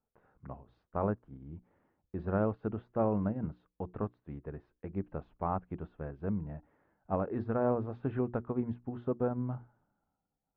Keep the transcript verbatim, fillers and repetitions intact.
Mnoho staletí Izrael se dostal nejen z otroctví, tedy z Egypta zpátky do své země, ale Izrael zase žil takovým způsobem,